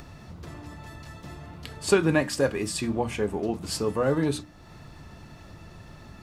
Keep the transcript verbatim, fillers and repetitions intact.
So the next step is to wash over all of the silver areas.